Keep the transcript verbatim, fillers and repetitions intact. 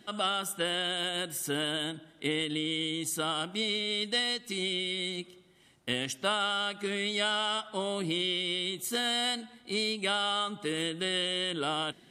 bastırsın Elisa bidetik. Eştaküya ohitsen igantıdılar.